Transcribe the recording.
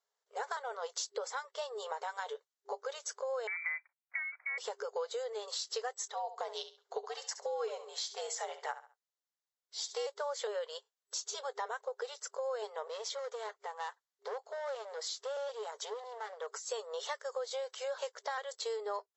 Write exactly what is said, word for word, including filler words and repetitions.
長野のいち都さん県にまたがる国立公園。ひゃくごじゅうねんしちがつとおかに国立公園に指定された。指定当初より秩父多摩国立公園の名称であったが、同公園の指定エリアじゅうにまんろくせんにひゃくごじゅうきゅうヘクタール中の